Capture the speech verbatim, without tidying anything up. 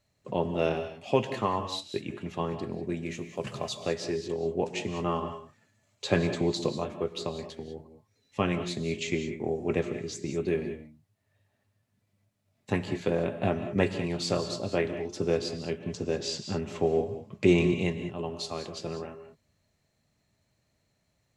on the podcast that you can find in all the usual podcast places, or watching on our Turning Towards Life website, or finding us on YouTube, or whatever it is that you're doing. Thank you for um, making yourselves available to this and open to this, and for being in alongside us and around.